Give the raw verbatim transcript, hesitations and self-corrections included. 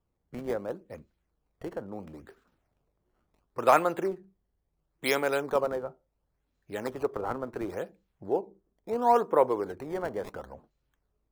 P M L N, ٹھیک ہے, نون league. Pradhan Mantri P M L N کا بنے گا, یعنی کہ جو پردھان منتری ہے وہ ان آل پروبیبلٹی, یہ میں گیس کر رہا ہوں,